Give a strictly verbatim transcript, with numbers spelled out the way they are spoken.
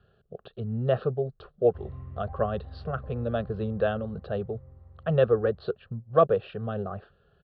"What ineffable twaddle!" I cried, slapping the magazine down on the table. "I never read such rubbish in my life."